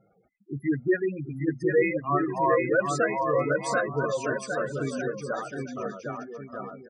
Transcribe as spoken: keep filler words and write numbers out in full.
If you're giving, if you're today on our website, our website, go to church dot